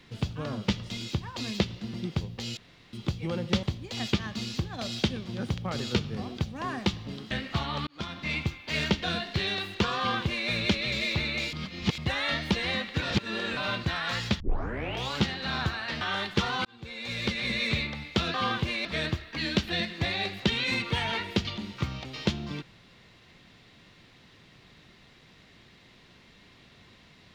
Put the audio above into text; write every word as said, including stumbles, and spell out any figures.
It's fun. People. You wanna dance? Yes, I'd love to. Let's party a little bit. All right. And all my feet in the disco heat. Dancing through the night. Morning light. I'm for me. But on here, music makes me dance.